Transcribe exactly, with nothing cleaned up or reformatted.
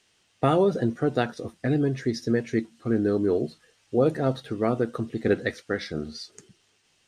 Powers and products of elementary symmetric polynomials work out to rather complicated expressions.